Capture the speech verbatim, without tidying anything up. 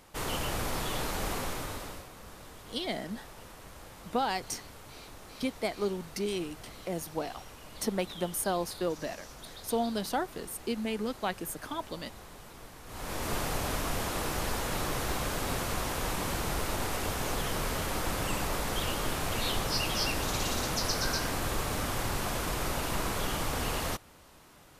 in, but get that little dig as well to make themselves feel better. So on the surface, it may look like it's a compliment.